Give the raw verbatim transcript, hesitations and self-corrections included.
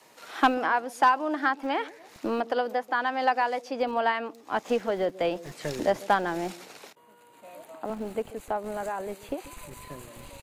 हम अब साबुन हाथ में मतलब दस्ताना में लगा ले छी जे मुलायम अथी हो जते दस्ताना में। अब हम देखिए साबुन लगा ले छी।